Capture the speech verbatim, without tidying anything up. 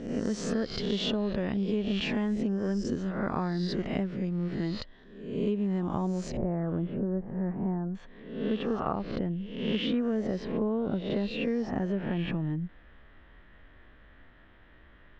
It was set to the shoulder and gave entrancing glimpses of her arms with every movement, leaving them almost bare when she lifted her hands, which was often, for she was as full of gestures as a Frenchwoman.